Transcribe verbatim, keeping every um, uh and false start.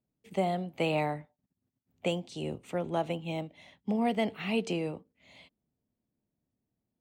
them there. Thank you for loving him more than I do.